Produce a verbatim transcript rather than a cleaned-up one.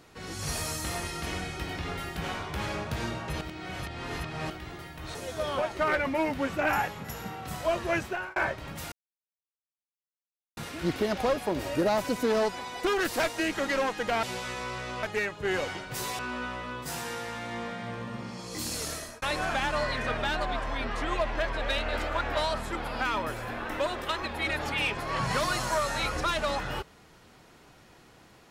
What kind of move was that? What was that? You can't play for me. Get off the field. Do the technique or get off the goddamn field. Tonight's battle is a battle between two of Pennsylvania's football superpowers. Both undefeated teams going for a league title.